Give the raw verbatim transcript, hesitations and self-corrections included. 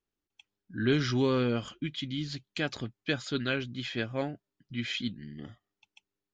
Le joueur utilise quatre personnages différents du film.